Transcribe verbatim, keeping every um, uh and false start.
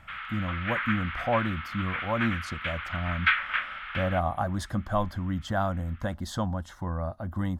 you know, what you imparted to your audience at that time that uh, I was compelled to reach out, and thank you so much for uh, agreeing